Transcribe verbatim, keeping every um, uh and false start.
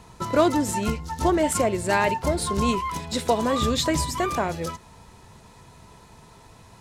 produzir, comercializar e consumir de forma justa e sustentável.